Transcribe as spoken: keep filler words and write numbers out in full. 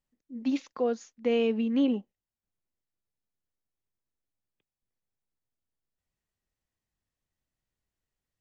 discos de vinil.